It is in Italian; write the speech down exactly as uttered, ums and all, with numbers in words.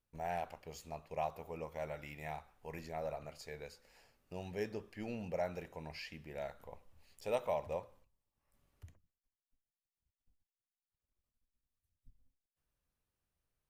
A me è proprio snaturato quello che è la linea originale della Mercedes. Non vedo più un brand riconoscibile, ecco. Sei d'accordo?